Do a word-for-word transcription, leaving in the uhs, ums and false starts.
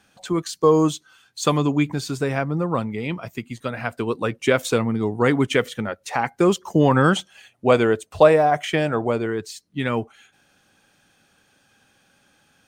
to expose some of the weaknesses they have in the run game. I think he's going to have to, like Jeff said, I'm going to go right with Jeff. He's going to attack those corners, whether it's play action or whether it's, you know,